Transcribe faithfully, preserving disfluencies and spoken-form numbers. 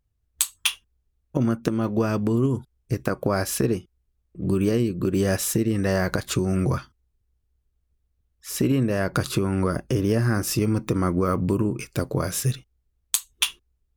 Omutima gwa buru etakwatsire guri ahaiguru ya sirinda ya kacungwa. Sirinda ya kacungwa eri ahansi y'omutima gwa buru etakwatsire.